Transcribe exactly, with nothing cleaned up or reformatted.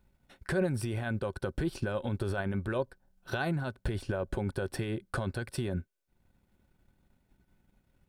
können Sie Herrn Doktor Pichler unter seinem Blog reinhardpichler punkt a t kontaktieren.